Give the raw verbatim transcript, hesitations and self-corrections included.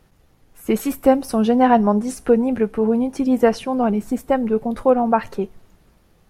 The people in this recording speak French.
Ces systèmes sont généralement disponibles pour une utilisation dans les systèmes de contrôle embarqués.